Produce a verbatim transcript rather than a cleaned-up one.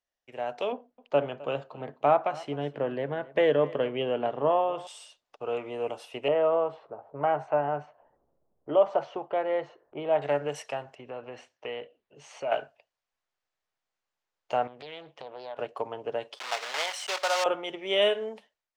Hidrato, también puedes comer papas, sí, no hay problema, pero prohibido el arroz, prohibido los fideos, las masas, los azúcares y las grandes cantidades de sal. También te voy a recomendar aquí magnesio para dormir bien.